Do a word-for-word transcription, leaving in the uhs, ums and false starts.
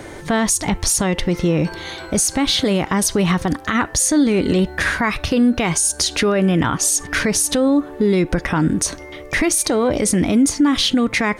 first episode with you, especially as we have an absolutely cracking guest joining us, Crystal Lubricant. Crystal is an international drag